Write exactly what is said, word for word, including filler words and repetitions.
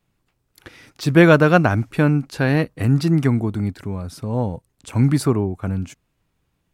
집에 가다가 남편 차에 엔진 경고등이 들어와서 정비소로 가는 중